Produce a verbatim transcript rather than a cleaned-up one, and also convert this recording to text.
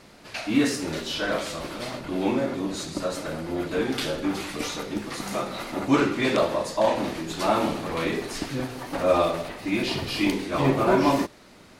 iesniedz šajā sakarā Domē divdesmit sastais nulles deviņi divas tūkstoši septiņpadsmitā, un kur ir piedāvāts alternatīvs lēmuma projekts uh, tieši šīm jautājumam.